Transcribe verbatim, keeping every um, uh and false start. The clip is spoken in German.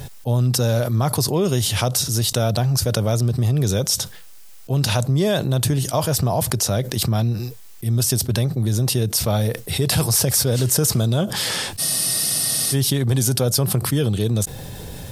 Und äh, Markus Ulrich hat sich da dankenswerterweise mit mir hingesetzt und hat mir natürlich auch erstmal aufgezeigt, ich meine, ihr müsst jetzt bedenken, wir sind hier zwei heterosexuelle Cis-Männer, die hier über die Situation von Queeren reden. Das